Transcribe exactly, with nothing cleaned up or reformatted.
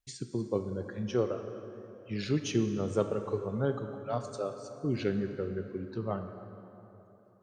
lisy pozbawione kędziora i rzucił na zabrakowanego kulawca spojrzenie pełne politowania.